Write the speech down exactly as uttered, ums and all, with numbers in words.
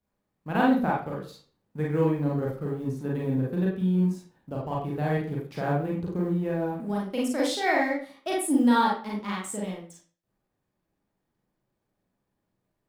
Maraming factors. The growing number of Koreans living in the Philippines, the popularity of traveling to Korea. One thing's for sure, it's not an accident.